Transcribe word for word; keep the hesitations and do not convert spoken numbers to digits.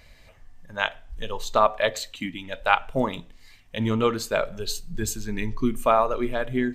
and that it'll stop executing at that point. And you'll notice that this this is an include file that we had here.